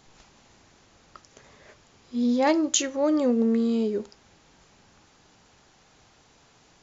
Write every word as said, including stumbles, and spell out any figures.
я ничего не умею